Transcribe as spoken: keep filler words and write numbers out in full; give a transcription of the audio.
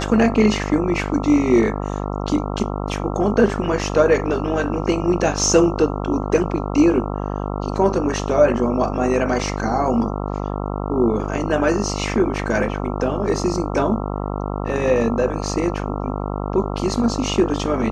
Tipo, não é aqueles filmes tipo, de... Que, que tipo, conta tipo, uma história... Não, não, não tem muita ação tanto, o tempo inteiro. Que conta uma história de uma maneira mais calma. Tipo, ainda mais esses filmes, cara. Tipo, então, esses então... É, devem ser, tipo, pouquíssimo assistidos ultimamente.